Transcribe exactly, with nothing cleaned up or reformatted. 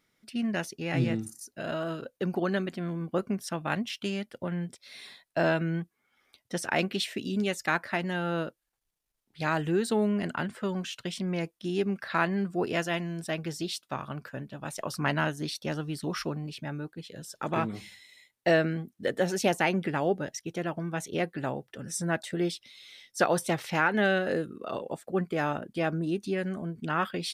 dass er mhm. jetzt äh, im Grunde mit dem Rücken zur Wand steht und ähm, dass eigentlich für ihn jetzt gar keine ja, Lösung in Anführungsstrichen mehr geben kann, wo er sein, sein Gesicht wahren könnte, was ja aus meiner Sicht ja sowieso schon nicht mehr möglich ist. Aber genau. ähm, das ist ja sein Glaube. Es geht ja darum, was er glaubt. Und es ist natürlich so aus der Ferne, äh, aufgrund der, der Medien und Nachrichten,